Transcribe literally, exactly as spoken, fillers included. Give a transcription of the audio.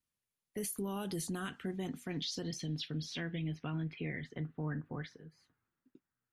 This law does not prevent French citizens from serving as volunteers in foreign forces.